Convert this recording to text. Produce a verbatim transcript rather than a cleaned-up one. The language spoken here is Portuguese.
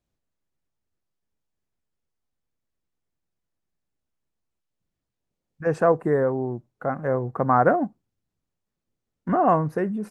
Deixar o quê? É o, ca- é o camarão? Não, não sei disso.